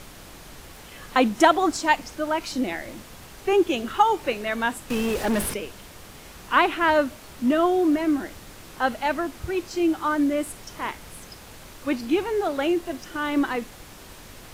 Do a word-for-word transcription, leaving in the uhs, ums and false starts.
I double-checked the lectionary, thinking, hoping there must be a mistake. I have no memory of ever preaching on this text, which, given the length of time I've